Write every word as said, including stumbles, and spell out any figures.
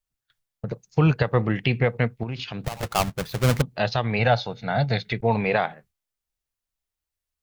मतलब full capability पे, अपने पूरी क्षमता पे काम कर सके, मतलब ऐसा मेरा सोचना है, दृष्टिकोण मेरा है।